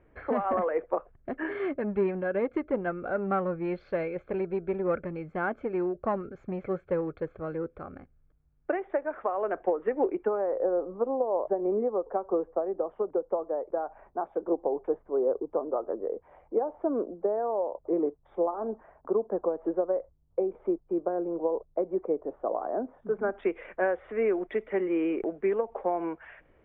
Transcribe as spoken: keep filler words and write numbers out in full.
Hvala lepo. Divno, recite nam malo više, jeste li vi bili u organizaciji ili u kom smislu ste učestvovali u tome? Pre svega hvala na pozivu i to je vrlo zanimljivo kako je u stvari došlo do toga da naša grupa učestvuje u tom događaju. Ja sam deo ili član grupe koja se zove A C T Bilingual Educators Alliance, to znači svi učitelji u bilo kom